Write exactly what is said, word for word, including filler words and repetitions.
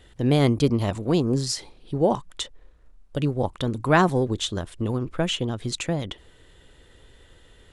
The man didn't have wings, he walked, but he walked on the gravel which left no impression of his tread.